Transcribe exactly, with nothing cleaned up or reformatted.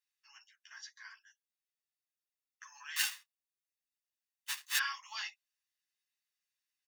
วันหยุดราชการนะรู้หรือยังยาวด้วย